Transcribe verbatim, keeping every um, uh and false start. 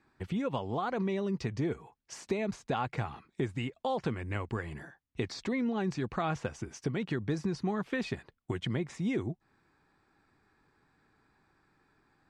If you have a lot of mailing to do, Stamps dot com is the ultimate no-brainer. It streamlines your processes to make your business more efficient, which makes you